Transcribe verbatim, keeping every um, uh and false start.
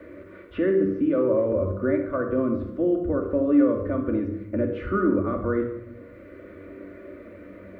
Chair is the C O O of Grant Cardone's full portfolio of companies and a true operator.